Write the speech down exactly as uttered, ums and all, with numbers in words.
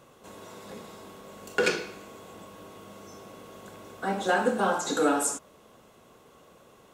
I plan the path to grass.